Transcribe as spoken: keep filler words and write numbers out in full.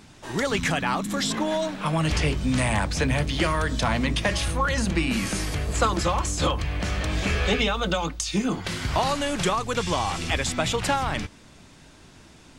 Really cut out for school? I want to take naps and have yard time and catch frisbees. Sounds awesome. Maybe I'm a dog too. All new Dog with a Blog at a special time.